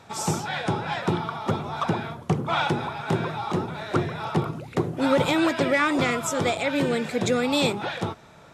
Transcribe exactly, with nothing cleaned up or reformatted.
We would end with the round dance so that everyone could join in.